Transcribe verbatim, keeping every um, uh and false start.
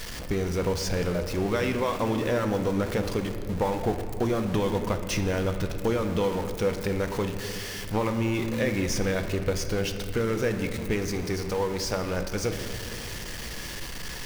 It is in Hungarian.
pénze rossz helyre lett jóváírva. Amúgy elmondom neked, hogy bankok olyan dolgokat csinálnak, tehát olyan dolgok történnek, hogy valami egészen elképesztő. Például az egyik pénzintézet, ahol mi számlát vezet,